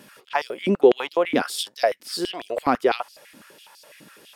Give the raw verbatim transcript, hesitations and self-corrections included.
还有英国维多利亚时代知名画家